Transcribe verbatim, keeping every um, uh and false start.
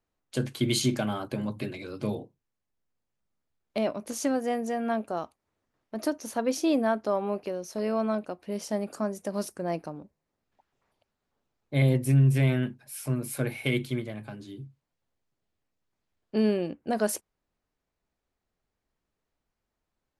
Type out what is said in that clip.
ちょっと厳しいかなって思ってんだけど、どう？え、私は全然なんか、まあ、ちょっと寂しいなとは思うけど、それをなんかプレッシャーに感じてほしくないかも。えー全然、そ、それ平気みたいな感じ？うん。なんかし